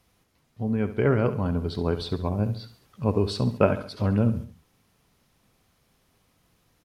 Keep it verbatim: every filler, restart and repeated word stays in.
Only a bare outline of his life survives, although some facts are known.